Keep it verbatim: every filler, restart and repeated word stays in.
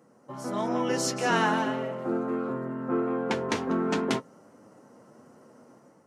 Only sky.